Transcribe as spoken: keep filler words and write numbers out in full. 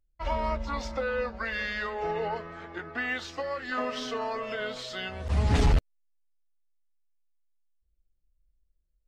Heart's a stereo, it beats for you, so listen.